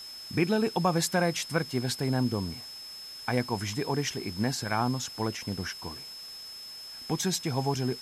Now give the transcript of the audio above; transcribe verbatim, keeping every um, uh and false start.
Bydleli oba ve staré čtvrti ve stejném domě a jako vždy odešli i dnes ráno společně do školy. Po cestě hovořili